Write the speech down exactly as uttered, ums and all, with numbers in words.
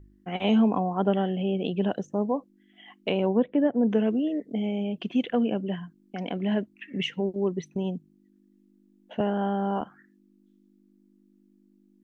معاهم او عضلة اللي هي يجي لها اصابة. آه، وغير كده متدربين آه، كتير قوي قبلها، يعني قبلها بشهور بسنين. ف